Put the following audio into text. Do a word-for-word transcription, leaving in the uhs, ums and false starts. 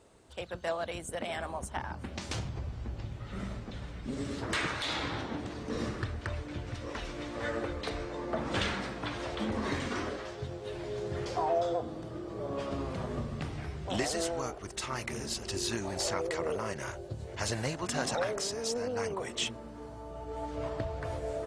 capabilities that animals have. Liz's work with tigers at a zoo in South Carolina has enabled her to access their language.